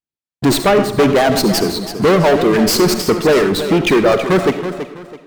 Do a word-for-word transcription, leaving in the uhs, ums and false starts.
Despite big absences, Berhalter insists the players featured are perfect